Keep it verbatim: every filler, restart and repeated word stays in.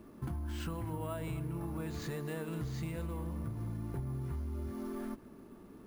Solo hay nubes en el cielo.